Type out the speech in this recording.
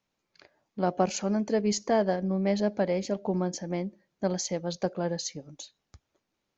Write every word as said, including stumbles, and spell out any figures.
La persona entrevistada només apareix al començament de les seves declaracions.